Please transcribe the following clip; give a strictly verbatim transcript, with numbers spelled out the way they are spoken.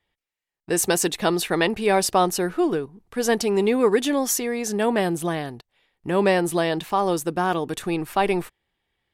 This message comes from N P R sponsor Hulu, presenting the new original series No Man's Land. No Man's Land follows the battle between fighting